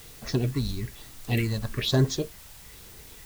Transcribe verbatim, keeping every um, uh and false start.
every year, and either the percentage